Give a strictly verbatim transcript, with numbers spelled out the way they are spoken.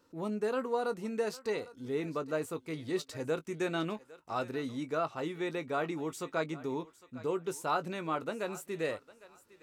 ಒಂದೆರಡ್ ವಾರದ್ ಹಿಂದೆ ಅಷ್ಟೇ ಲೇನ್ ಬದ್ಲಾಯ್ಸೋಕೆ ಎಷ್ಟ್ ಹೆದರ್ತಿದ್ದೆ ನಾನು, ಆದ್ರೆ ಈಗ ಹೈವೇಲೇ ಗಾಡಿ ಓಡ್ಸೋಕಾಗಿದ್ದು ದೊಡ್ಡ್ ಸಾಧ್ನೆ ಮಾಡ್ದಂಗ್ ಅನ್ಸ್ತಿದೆ.